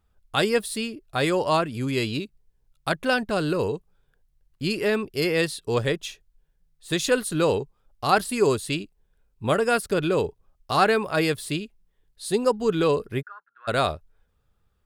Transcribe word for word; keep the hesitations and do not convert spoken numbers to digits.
IFC IOR UAE, అట్లాంటాల్లో ఇఎంఎఎస్ఓహెచ్, Seychelles లో ఆర్సిఒసి, Madagascar లో ఆర్ఎంఐఎఫ్సి, Singapore లో రికాప్ ద్వారా